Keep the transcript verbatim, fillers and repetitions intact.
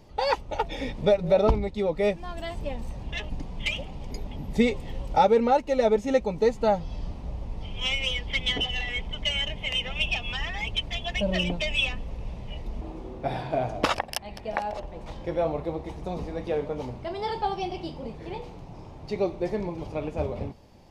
Per perdón, me equivoqué. No, gracias. ¿Sí? Sí, a ver, márquele, a ver si le contesta. Muy bien, señor, le agradezco que haya recibido mi llamada y que tenga un excelente día. Aquí queda perfecto. ¿Qué feo, amor? ¿Qué, ¿Qué estamos haciendo aquí? A ver, cuéntame. Camina todo bien de aquí, Curi, ¿quieren? Chicos, déjenme mostrarles algo.